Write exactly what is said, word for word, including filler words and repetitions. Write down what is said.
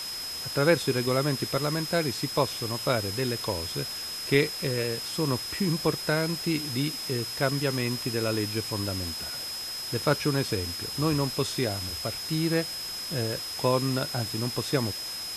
attraverso i regolamenti parlamentari si possono fare delle cose che eh, sono più importanti di eh, cambiamenti della legge fondamentale. Le faccio un esempio: noi non possiamo partire eh, con, anzi non possiamo